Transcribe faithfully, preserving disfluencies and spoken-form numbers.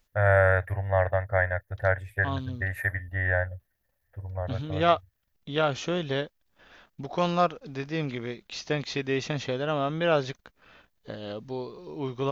Ee, durumlardan kaynaklı tercihlerinizin Anladım. değişebildiği yani Hı durumlarda hı. Ya kalabilir. ya şöyle, bu konular dediğim gibi kişiden kişiye değişen şeyler ama ben birazcık e, bu uygulama